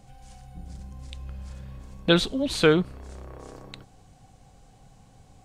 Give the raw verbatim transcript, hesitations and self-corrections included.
There's also